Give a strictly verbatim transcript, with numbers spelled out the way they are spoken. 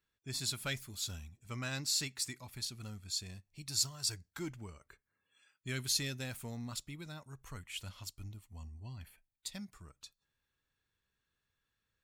This is a faithful saying. If a man seeks the office of an overseer, he desires a good work. The overseer, therefore, must be without reproach, the husband of one wife, temperate.